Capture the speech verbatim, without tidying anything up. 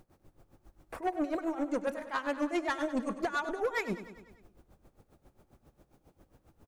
พรุ่งนี้มันวันหยุดราชการรู้ได้ยังหยุดยาวด้วย